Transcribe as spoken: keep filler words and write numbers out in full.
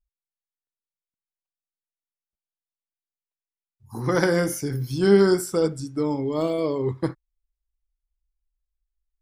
Ouais, c'est vieux ça, dis donc, waouh!